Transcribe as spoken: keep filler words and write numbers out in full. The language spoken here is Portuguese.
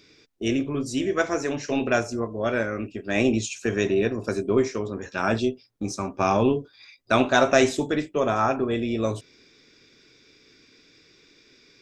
Ele, inclusive, vai fazer um show no Brasil agora, ano que vem, início de fevereiro. Vou fazer dois shows, na verdade, em São Paulo. Então, o cara tá aí super estourado. Ele lançou